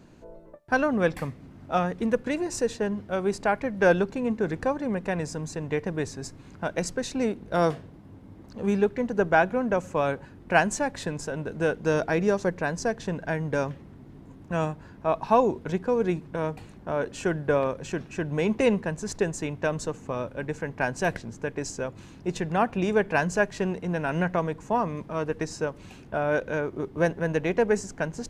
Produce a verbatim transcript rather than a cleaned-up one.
Hello and welcome. Uh, in the previous session, uh, we started uh, looking into recovery mechanisms in databases, uh, especially uh, we looked into the background of uh, transactions and the, the, the idea of a transaction and uh, uh, uh, how recovery uh, uh, should, uh, should, should maintain consistency in terms of uh, different transactions. That is, uh, it should not leave a transaction in an unatomic form, uh, that is uh, uh, uh, when, when the database is consistent